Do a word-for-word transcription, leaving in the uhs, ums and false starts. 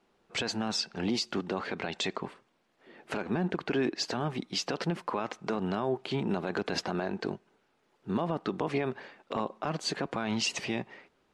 przez nas listu do Hebrajczyków. Fragmentu, który stanowi istotny wkład do nauki Nowego Testamentu. Mowa tu bowiem o arcykapłaństwie